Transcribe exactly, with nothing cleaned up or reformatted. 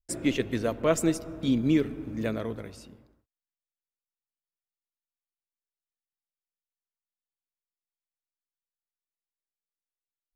обеспечат безопасность и мир для народа России.